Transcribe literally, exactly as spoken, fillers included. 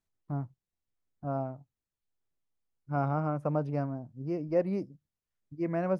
हाँ हाँ हाँ हाँ हाँ, समझ गया मैं। ये यार ये ये मैंने बस